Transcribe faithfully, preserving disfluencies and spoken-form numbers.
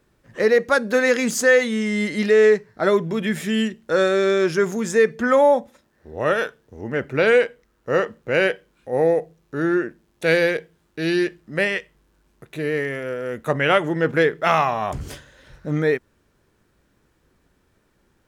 Et les pattes de l'hérissé, il, il est à l'autre bout du fil. Euh, je vous ai plomb. Ouais, vous m'appelez E P O U T I. Mais, ok, euh, comme est là que vous m'appelez. Ah, mais...